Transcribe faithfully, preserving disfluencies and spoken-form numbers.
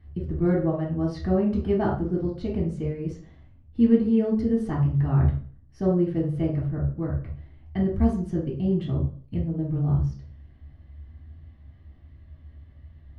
If the bird woman was going to give up the little chicken series, he would yield to the second card, solely for the sake of her work and the presence of the angel in the Limberlost.